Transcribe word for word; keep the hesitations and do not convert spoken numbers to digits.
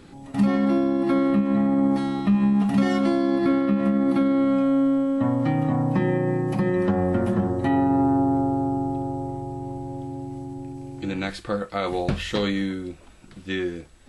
In the next part, I will show you the